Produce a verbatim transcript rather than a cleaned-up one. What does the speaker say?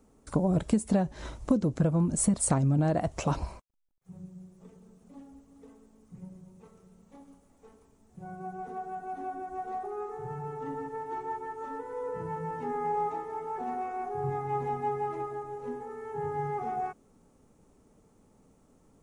orkestra pod upravom Sir Simona Rattla.